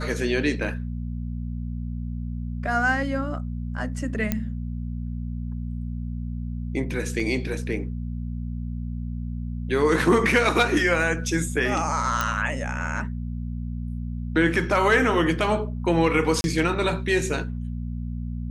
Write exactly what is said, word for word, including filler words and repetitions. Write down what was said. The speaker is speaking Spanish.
señorita. Caballo hache tres. Interesting, interesting. Yo voy con caballo hache seis. Ah, ya. Pero es que está bueno porque estamos como reposicionando las piezas.